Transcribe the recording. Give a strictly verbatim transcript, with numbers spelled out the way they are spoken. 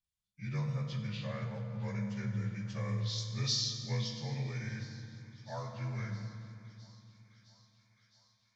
You don't have to be shy about promoting Game Day because this was totally our doing.